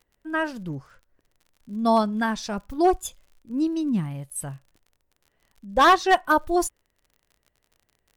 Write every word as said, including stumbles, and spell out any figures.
наш дух, но наша плоть не меняется. Даже апостол